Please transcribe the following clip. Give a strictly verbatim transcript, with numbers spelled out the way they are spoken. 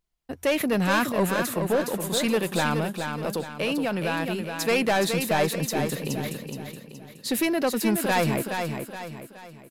Tegen Den Haag tegen Den over Haag het verbod over op fossiele reclame, reclame dat op één januari tweeduizend vijfentwintig inging. Ze vinden dat het hun vrijheid is.